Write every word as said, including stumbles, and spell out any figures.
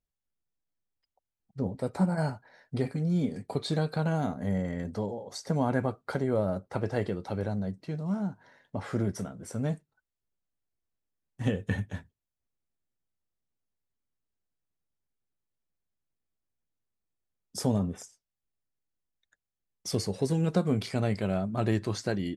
どうだただ、逆にこちらから、えーどうしてもあればっかりは食べたいけど食べらんないっていうのは、まあ、フルーツなんですよね。ええ、そうなんです。そうそう、保存が多分効かないから、まあ、冷凍したり